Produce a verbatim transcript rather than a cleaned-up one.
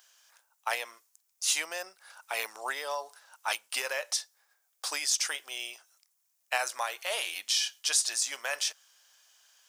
I am human. I am real. I get it. Please treat me as my age, just as you mentioned.